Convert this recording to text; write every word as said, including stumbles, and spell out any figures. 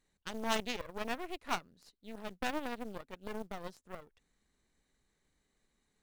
And, my dear, whenever he comes, you had better let him look at little Bella's throat."